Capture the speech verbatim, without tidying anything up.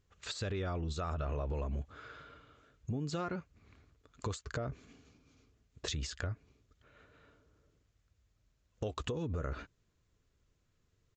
v seriálu Záhada hlavolamu. Munzar, Kostka, Tříska, Októbr,